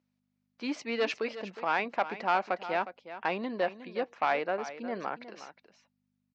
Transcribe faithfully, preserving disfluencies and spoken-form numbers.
Dies widerspricht dem freien Kapitalverkehr, einem der vier Pfeiler des Binnenmarktes.